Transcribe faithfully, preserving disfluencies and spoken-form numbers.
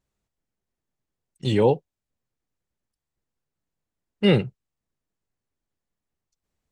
いいよ。うん。